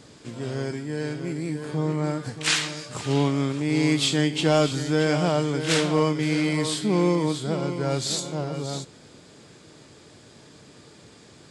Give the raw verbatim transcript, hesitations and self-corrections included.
گریه می کند خون می شکد ز حلقه و می سوزد از تنم